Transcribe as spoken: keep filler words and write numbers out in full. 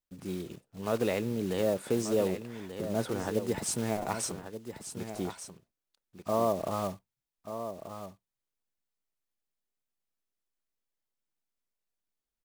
دي المواد العلمي اللي هي فيزياء والماس والحاجات دي، حاسس ان هي احسن بكتير. اه اه اه اه